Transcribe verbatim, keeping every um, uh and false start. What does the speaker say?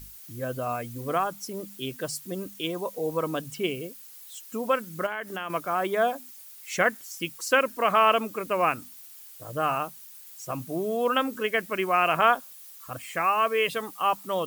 यदा युवराज् सिङ्घ् एकस्मिन् एव ओवर् मध्ये स्टुवर्ट् ब्राड् नामकाय षट् सिक्सर् प्रहारं कृतवान् तदा सम्पूर्णं क्रिकेट् परिवारः हर्षावेशम् आप्नोत्।